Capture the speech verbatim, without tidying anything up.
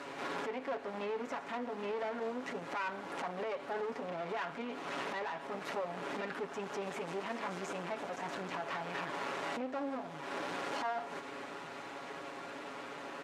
คือที่เกิดตรงนี้รู้จักท่านตรงนี้แล้วรู้ถึงความสำเร็จและรู้ถึงหลายอย่างที่หลายๆคนชมมันคือจริงๆสิ่งที่ท่านทำจริงๆให้กับประชาชนชาวไทยค่ะไม่ต้องห่วงเพราะ